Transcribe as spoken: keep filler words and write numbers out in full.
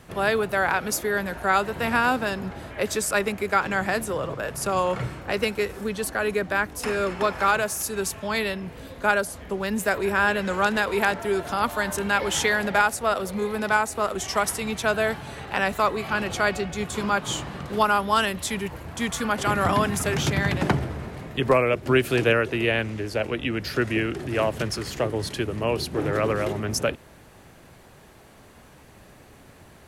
play with their atmosphere and their crowd that they have, and it just, I think it got in our heads a little bit. So I think it, we just got to get back to what got us to this point and got us the wins that we had and the run that we had through the conference, and that was sharing the basketball, that was moving the basketball, that was trusting each other. And I thought we kind of tried to do too much one-on-one and to do too much on our own instead of sharing it. You brought it up briefly there at the end. Is that what you attribute the offensive struggles to the most? Were there other elements that